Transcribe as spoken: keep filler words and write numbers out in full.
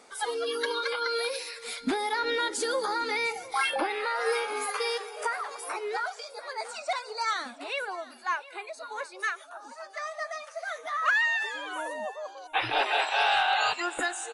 You want me, but I'm not your woman. When my lipstick pops and I'm 你不能汽车一辆，你以为我不知道？肯定是模型嘛，不是真的，但你知道的。就算是。